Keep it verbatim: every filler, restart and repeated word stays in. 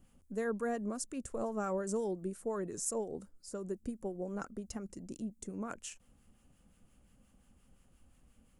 Their bread must be twelve hours old before it is sold, so that people will not be tempted to eat too much.